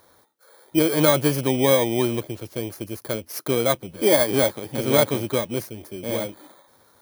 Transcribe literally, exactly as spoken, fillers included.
You know, in our digital world, we're always looking for things to just kind of skirt up a bit. Yeah, exactly. Because exactly. the records we grew up listening to yeah. weren't